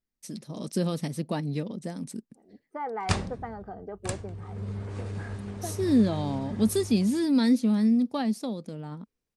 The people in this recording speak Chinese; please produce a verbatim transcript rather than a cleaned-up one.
指头，最后才是冠佑这样子。再来这三个可能就不会进排名。是哦，我自己是蛮喜欢怪兽的啦。